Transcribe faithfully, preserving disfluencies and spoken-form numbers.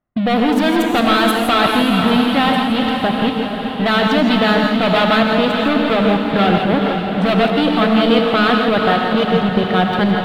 Bahujan Samaj party दुईटा seat सहित राज्य विधानसभामा तेस्रो प्रमुख दल हो, जबकि अन्यले पाँचवटा सीट जितेका छन्।